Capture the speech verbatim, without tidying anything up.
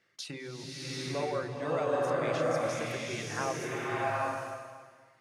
to lower neuroinflammation specifically in how